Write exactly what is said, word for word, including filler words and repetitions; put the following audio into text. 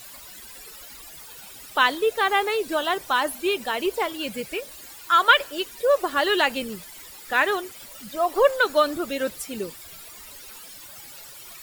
পাল্লিকারানাই জলার পাশ দিয়ে গাড়ি চালিয়ে যেতে আমার একটুও ভালো লাগেনি, কারণ জঘন্য গন্ধ বেরোচ্ছিল।